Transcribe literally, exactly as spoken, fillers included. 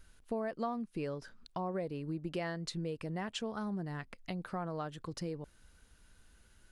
For at Longfield, already we began to make a natural almanac and chronological table.